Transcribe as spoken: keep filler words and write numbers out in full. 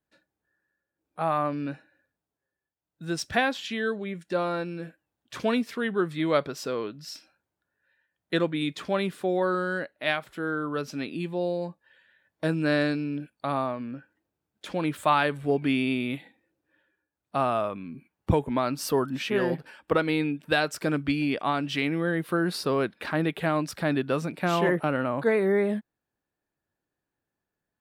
Um, this past year, we've done twenty-three review episodes. It'll be twenty-four after Resident Evil, and then um, twenty-five will be um, Pokemon Sword and Shield. Sure. But I mean, that's going to be on January first, so it kind of counts, kind of doesn't count. Sure. I don't know. Gray area.